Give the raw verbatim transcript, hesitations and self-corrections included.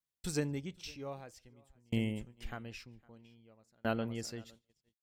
تو زندگی چیا هست که میتونی کمشون کنی یا مثلا الان یه سری